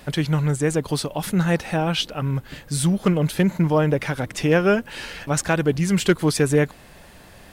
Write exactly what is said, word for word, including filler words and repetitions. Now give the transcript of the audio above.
natürlich noch eine sehr, sehr große Offenheit herrscht am Suchen und Finden wollen der Charaktere, was gerade bei diesem Stück, wo es ja sehr